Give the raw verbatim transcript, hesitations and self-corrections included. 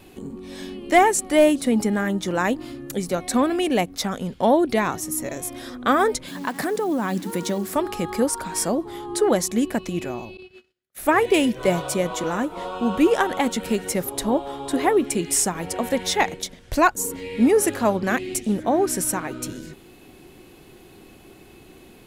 Thursday, twenty-ninth July, is the Autonomy Lecture in all dioceses and a candlelight vigil from Cape Coast Castle to Wesley Cathedral. Friday, thirtieth July, will be an educative tour to heritage sites of the church, plus musical night in all society.